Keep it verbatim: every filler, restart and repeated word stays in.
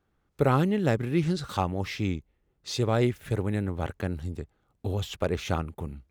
پرانہِ لایبریری ہٕنز خاموشی، سوائے پھِرٕونٮ۪ن ورقن ہٕندِ، اوس پریشان کُن۔